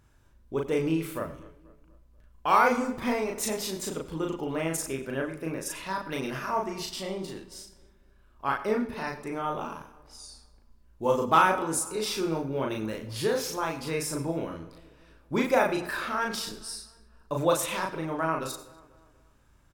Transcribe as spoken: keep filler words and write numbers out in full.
what they need from you? Are you paying attention to the political landscape and everything that's happening and how these changes are impacting our lives? Well, the Bible is issuing a warning that just like Jason Bourne, we've got to be conscious of what's happening around us.